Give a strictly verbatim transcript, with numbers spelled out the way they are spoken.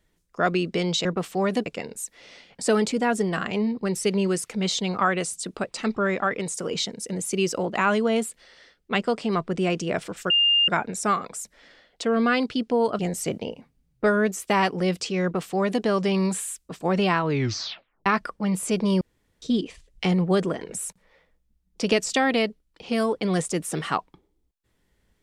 grubby bin share before the Dickens. So in two thousand nine, when Sydney was commissioning artists to put temporary art installations in the city's old alleyways, Michael came up with the idea for Forgotten Songs, to remind people of in Sydney, birds that lived here before the buildings, before the alleys, back when Sydney was heath and woodlands. To get started, Hill enlisted some help.